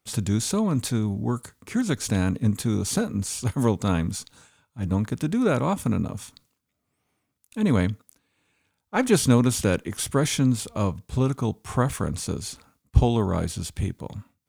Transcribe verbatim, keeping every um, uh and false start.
to do so and to work Kyrgyzstan into a sentence several times. I don't get to do that often enough. Anyway, I've just noticed that expressions of political preferences polarizes people.